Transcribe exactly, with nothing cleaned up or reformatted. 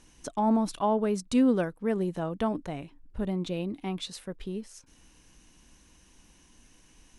Almost always do lurk, really, though, don't they? Put in Jane, anxious for peace.